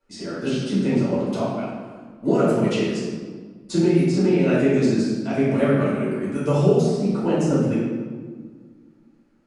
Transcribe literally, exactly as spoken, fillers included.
here. There's two things I want to talk about. One of which is, to me, to me, and I think this is, I think what everybody would agree, that the whole sequence of the